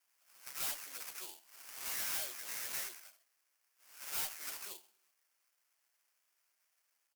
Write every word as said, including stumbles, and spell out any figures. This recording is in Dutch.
Laat hem het toe in je huis en in je leven. Laat hem het toe.